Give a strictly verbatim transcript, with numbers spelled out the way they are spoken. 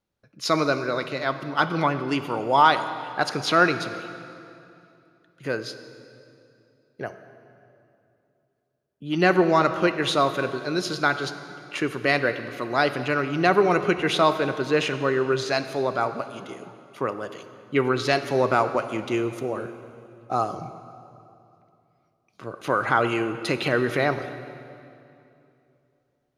Some of them are like, "Hey, I've been I've been wanting to leave for a while." That's concerning to me because, you know, you never wanna put yourself in a and this is not just true for band directing, but for life in general, you never wanna put yourself in a position where you're resentful about what you do for a living. You're resentful about what you do for, um, for for how you take care of your family.